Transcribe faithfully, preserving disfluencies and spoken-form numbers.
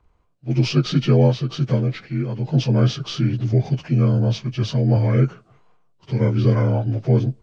budú sexy tela, sexy tanečky a dokonca najsexy dôchodkyňa na svete Salma Hayek, ktorá vyzerá, no povedzme,